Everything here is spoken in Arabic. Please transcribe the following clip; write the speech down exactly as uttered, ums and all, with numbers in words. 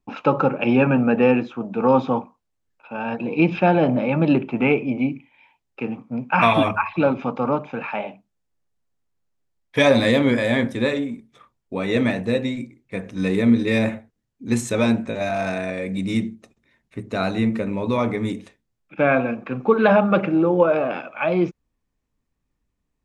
وافتكر أيام المدارس والدراسة. فلقيت فعلا إن أيام الابتدائي دي كانت من أحلى اه أحلى الفترات في الحياة. فعلا ايام ايام ابتدائي وايام اعدادي كانت الايام اللي هي لسه بقى انت جديد في التعليم، كان الموضوع جميل. فعلا كان كل همك اللي هو عايز